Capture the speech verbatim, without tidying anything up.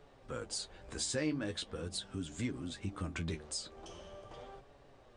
Experts, the same experts whose views he contradicts.